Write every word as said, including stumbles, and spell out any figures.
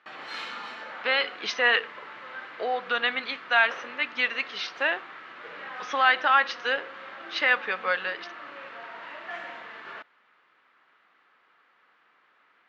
Ve işte o dönemin ilk dersinde girdik işte. Slide'ı açtı. Şey yapıyor böyle işte.